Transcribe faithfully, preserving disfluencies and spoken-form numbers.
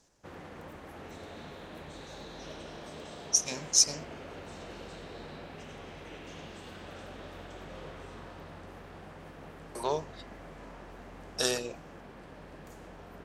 Sim, sim. Falou. É,